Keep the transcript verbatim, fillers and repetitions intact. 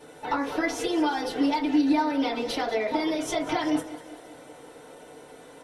Our first scene was we had to be yelling at each other. Then they said cut and